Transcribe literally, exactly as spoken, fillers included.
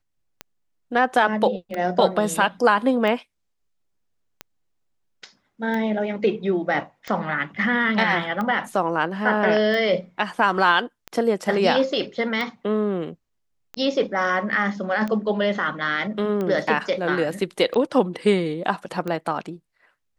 น่าจะโปะบ้านมีแล้วตอโปะไปนนี้สักล้านหนึ่งไหมไม่เรายังติดอยู่แบบสองล้านห้าไงอ่ะเราต้องแบบสองล้านห้าตัดไปเลยอ่ะสามล้านเฉลี่ยเฉลี่ยจากยี่สิบใช่ไหมอืมยี่สิบล้านอ่ะสมมติอ่ะกลมๆไปเลยสามล้านอืมเหลือสิอ่ะบเจ็ดล้านเราเหลือสิบเจ็ดโอ้ยถมเทอ่ะไปทำอะไรต่อดี